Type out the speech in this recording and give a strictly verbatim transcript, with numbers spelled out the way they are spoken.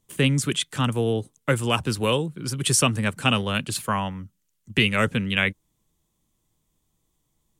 things which kind of all overlap as well, which is something I've kind of learnt just from being open, you know.